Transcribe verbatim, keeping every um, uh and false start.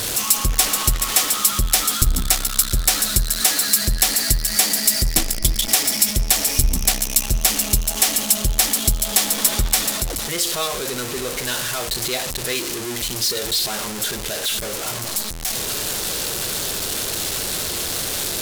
In this part we're going to be looking at how to deactivate the routine service light on the Twinplex program.